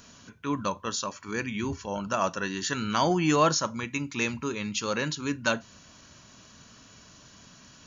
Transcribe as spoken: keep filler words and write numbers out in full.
respective doctor software you found the authorization. Now you are submitting claim to insurance with that